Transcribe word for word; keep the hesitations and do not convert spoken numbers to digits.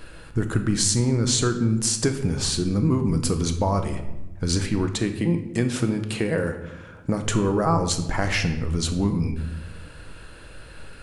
There could be seen a certain stiffness in the movements of his body, as if he were taking infinite care not to arouse the passion of his wound.